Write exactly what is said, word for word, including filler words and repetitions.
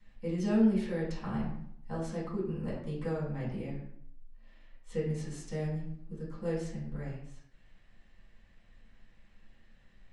"It is only for a time, else I couldn't let thee go, my dear," said Missus Sterling with a close embrace.